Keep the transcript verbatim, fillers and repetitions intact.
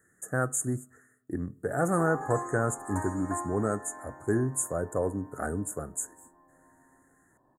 Herzlich im Beerdiger Podcast Interview des Monats April zweitausenddreiundzwanzig.